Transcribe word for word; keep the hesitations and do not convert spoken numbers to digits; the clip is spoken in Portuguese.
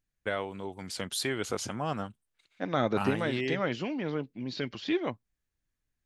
Criar o novo Missão Impossível essa semana. É nada, tem mais, tem Aí, mais um Missão Missão Impossível?